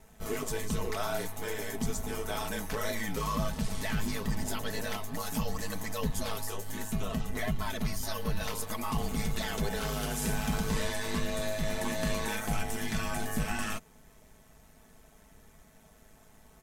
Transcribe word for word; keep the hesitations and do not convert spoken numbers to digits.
We'll change your life, man. Just kneel down and pray, Lord. Down here we be topping it up, mud hole in a big old truck. So pissed up. Everybody be showing love, so come on, get down with us. Yeah, we keep that country on time.